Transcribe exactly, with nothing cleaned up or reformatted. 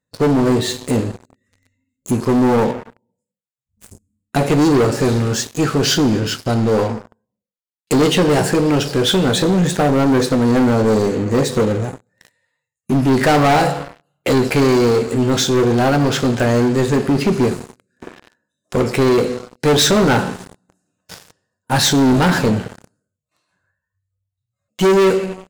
cómo es Él y cómo ha querido hacernos hijos suyos cuando el hecho de hacernos personas, hemos estado hablando esta mañana de, de esto, ¿verdad? Implicaba el que nos rebeláramos contra Él desde el principio, porque persona a su imagen tiene